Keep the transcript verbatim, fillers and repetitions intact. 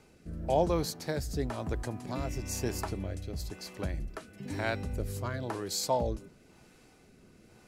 All those testing on the composite system I just explained had the final result